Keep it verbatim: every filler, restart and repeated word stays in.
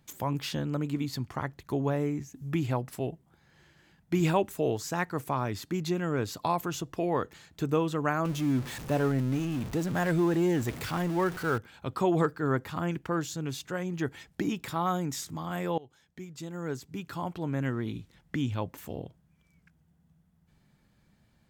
function. Let me give you some practical ways. Be helpful. Be helpful, sacrifice, be generous, offer support to those around you that are in need. Doesn't matter who it is, a kind worker, a coworker, a kind person, a stranger. Be kind, smile, be generous, be complimentary, be helpful.